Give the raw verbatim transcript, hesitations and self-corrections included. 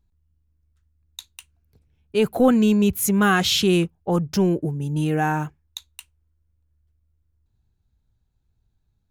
Èkó ni mi ti máa ṣe ọdún òmìnira.